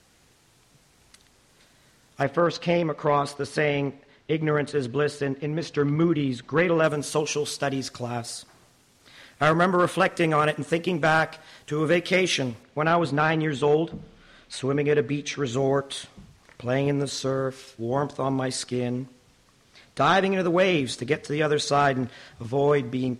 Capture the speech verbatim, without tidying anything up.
I first came across the saying, ignorance is bliss, in, in Mister Moody's grade eleven social studies class. I remember reflecting on it and thinking back to a vacation when I was nine years old, swimming at a beach resort, playing in the surf, warmth on my skin, diving into the waves to get to the other side and avoid being